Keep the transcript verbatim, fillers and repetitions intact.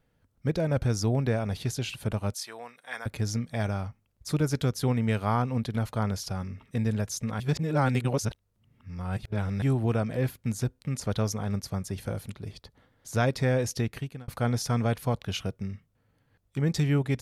mit einer Person der anarchistischen Föderation Anarchism Era zu der Situation im Iran und in Afghanistan in den letzten Jahren. Wurde am elften siebten zweitausendeinundzwanzig veröffentlicht. Seither ist der Krieg in Afghanistan weit fortgeschritten. Im Interview geht